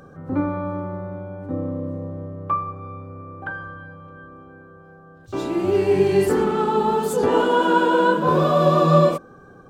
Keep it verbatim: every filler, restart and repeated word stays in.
Jesus, Lamb of